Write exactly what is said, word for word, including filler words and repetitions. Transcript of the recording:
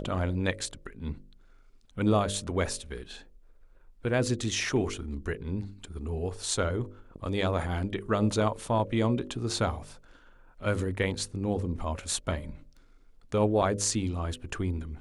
island next to Britain and lies to the west of it. But as it is shorter than Britain to the north, so, on the other hand, it runs out far beyond it to the south, over against the northern part of Spain, though a wide sea lies between them.